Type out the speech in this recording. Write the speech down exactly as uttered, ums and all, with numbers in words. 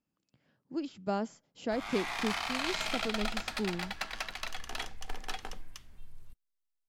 which bus should I take to Finnish Supplementary School?